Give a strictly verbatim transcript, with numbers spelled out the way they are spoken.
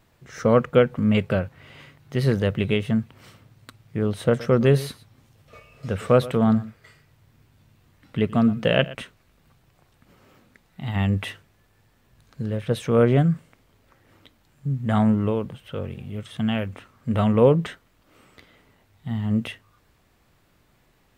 Shortcut Maker. This is the application. You will search for this, the first one, click on that, and latest version, download, sorry it's an ad, download, and